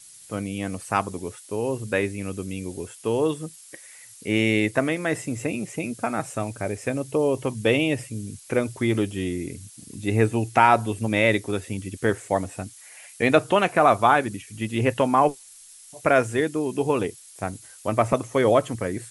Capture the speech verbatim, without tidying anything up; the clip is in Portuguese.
Toninha no sábado gostoso, dezinho no domingo gostoso. E também, mas assim, sem, sem encanação, cara. Esse ano eu tô, tô bem, assim, tranquilo de, de resultados numéricos, assim, de, de performance, sabe? Eu ainda tô naquela vibe, bicho, de, de retomar o prazer do, do rolê, sabe? O ano passado foi ótimo pra isso.